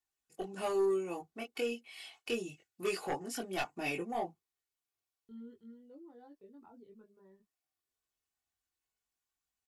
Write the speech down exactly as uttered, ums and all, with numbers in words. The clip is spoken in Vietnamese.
ung thư rồi mấy cái cái gì vi khuẩn xâm nhập mày đúng không? Ừ, ừ, đúng rồi đó, kiểu nó bảo vệ mình mà.